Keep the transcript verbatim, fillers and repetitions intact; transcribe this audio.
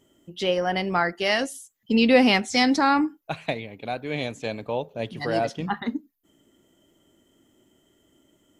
Jalen and Marcus. Can you do a handstand, Tom? I, I cannot do a handstand, Nicole. Thank you for asking.